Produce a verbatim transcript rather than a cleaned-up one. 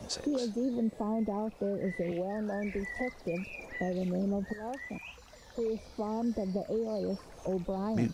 He has even found out there is a well-known detective by the name of Larson, who is fond of the alias O'Brien.